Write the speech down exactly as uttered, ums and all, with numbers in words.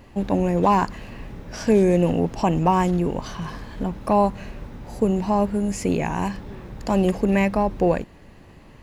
ตรงเลยว่าคือหนูผ่อนบ้านอยู่ค่ะแล้วก็คุณพ่อเพิ่งเสียตอนนี้คุณแม่ก็ป่วย